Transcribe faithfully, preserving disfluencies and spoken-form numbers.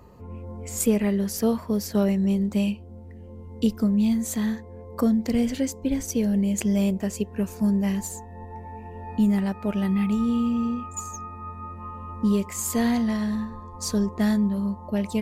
Cierra los ojos suavemente y comienza con tres respiraciones lentas y profundas. Inhala por la nariz y exhala soltando cualquier